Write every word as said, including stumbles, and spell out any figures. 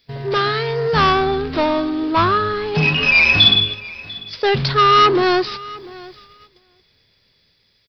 My love alive, Sir Thomas